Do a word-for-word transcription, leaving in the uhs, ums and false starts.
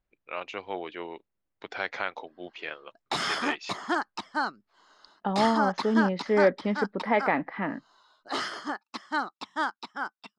然后之后我就不太看恐怖片了，这些类型。哦，所以你是平时不太敢看。